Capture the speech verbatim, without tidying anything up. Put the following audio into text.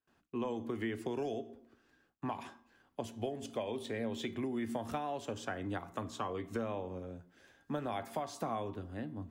lopen weer voorop. Maar als bondscoach, hè, als ik Louis van Gaal zou zijn, ja, dan zou ik wel uh, mijn hart vasthouden. Hè, want